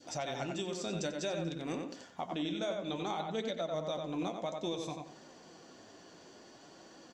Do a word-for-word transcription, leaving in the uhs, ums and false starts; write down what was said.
Sorry அஞ்சு வருஷம் ஜட்ஜாக இருந்திருக்கணும். அப்படி இல்லை அப்படின்னோம்னா அட்வொகேட்டாக பார்த்தா அப்படின்னோம்னா பத்து வருஷம்